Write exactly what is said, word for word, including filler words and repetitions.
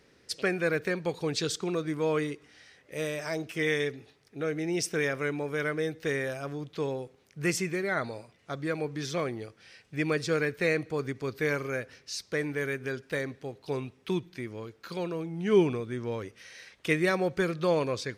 spendere tempo con ciascuno di voi, eh, anche noi ministri avremmo veramente avuto, desideriamo, abbiamo bisogno di maggiore tempo, di poter spendere del tempo con tutti voi, con ognuno di voi. Chiediamo perdono se